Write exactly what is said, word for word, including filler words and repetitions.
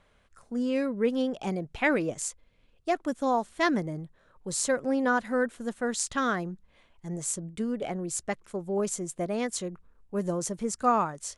clear, ringing, and imperious, yet withal feminine, was certainly not heard for the first time, and the subdued and respectful voices that answered were those of his guards.